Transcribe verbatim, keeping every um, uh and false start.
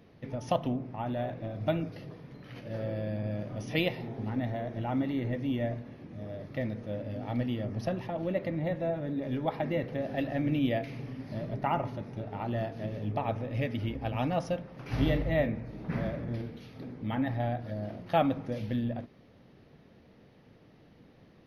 سطو على بنك صحيح، معناها العملية هذه كانت عملية مسلحة، ولكن هذا الوحدات الأمنية تعرفت على البعض هذه العناصر. هي الآن معناها قامت بال